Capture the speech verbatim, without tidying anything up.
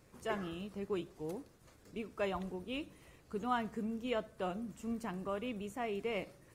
입장이 되고 있고, 미국과 영국이 그동안 금기였던 중장거리 미사일의